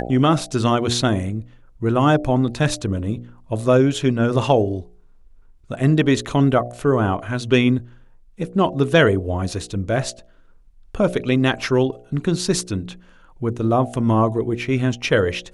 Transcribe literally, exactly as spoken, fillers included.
You must, as I was saying, rely upon the testimony of those who know the whole. The Enderby's conduct throughout has been, if not the very wisest and best, perfectly natural and consistent with the love for Margaret which he has cherished